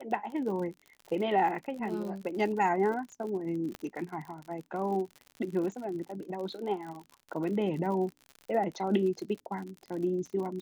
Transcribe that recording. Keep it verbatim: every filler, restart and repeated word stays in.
hiện đại hết rồi. Thế nên là khách hàng gọi Ừ. bệnh nhân vào nhá, xong rồi chỉ cần hỏi hỏi vài câu, định hướng xem là người ta bị đau chỗ nào, có vấn đề ở đâu. Thế là cho đi chụp X quang, cho đi siêu âm